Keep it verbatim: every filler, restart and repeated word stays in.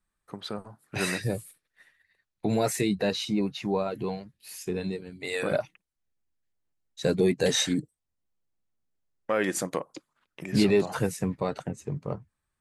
comme ça, jamais. Pour moi, c'est Itachi et Uchiwa, donc c'est l'un de mes Ouais. meilleurs. J'adore Itachi. Ouais, il est sympa. Il est Il est sympa. très sympa, très sympa.